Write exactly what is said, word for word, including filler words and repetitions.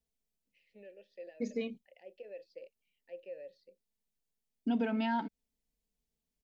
No lo sé, la Sí, verdad. sí. Hay hay que verse, hay que verse. No, pero me ha,